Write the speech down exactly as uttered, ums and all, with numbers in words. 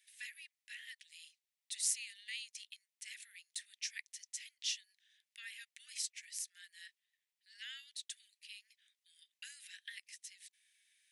very badly to see a lady endeavouring to attract attention by her boisterous manner, loud talking, or overactive.